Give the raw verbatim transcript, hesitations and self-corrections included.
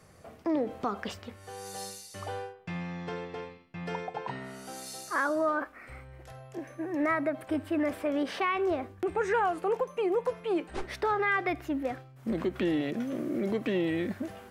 Ну, пакости. Алло, надо прийти на совещание? Ну, пожалуйста, ну купи, ну купи. Что надо тебе? Ну купи, ну купи.